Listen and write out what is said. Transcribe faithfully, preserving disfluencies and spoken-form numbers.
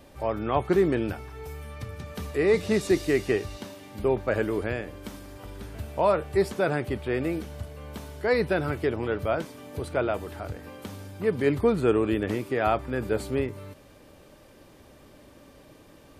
और नौकरी मिलना एक ही सिक्के के दो पहलू हैं। और इस तरह की ट्रेनिंग कई तरह के हुनरबाज उसका लाभ उठा रहे हैं। ये बिल्कुल जरूरी नहीं कि आपने दसवीं